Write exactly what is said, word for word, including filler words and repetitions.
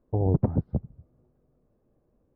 Europas.